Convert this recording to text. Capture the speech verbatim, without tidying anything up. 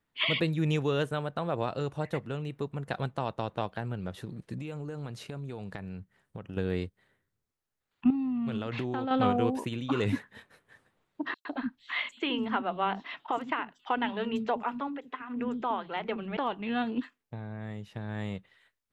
มันเป็นยูนิเวอร์สนะมันต้องแบบว่าเออพอจบเรื่องนี้ปุ๊บมันกะมันต่อต่อต่อกันเหมือนแบบชุดเรื่องเรื่องมันเชื่อมโยงกันหมดเลยอืมเหมือนเราดูแล้วแล้วแล้ว เหมือนเราดูซีรีส์เลย จริงค่ะแบบว่าพอฉากพอหนังเรื่องนี้จบอ้าวต้องไปตามดูต่ออีกแล้วเดี๋ยวมันไม่ต่อเนื่องใช่ใช่